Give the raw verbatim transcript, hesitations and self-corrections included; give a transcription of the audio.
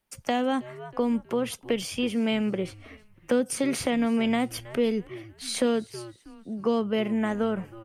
Estava compost per sis membres, tots ells anomenats pel sotsgovernador.